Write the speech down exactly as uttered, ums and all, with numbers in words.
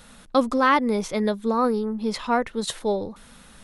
Of gladness and of longing his heart was full.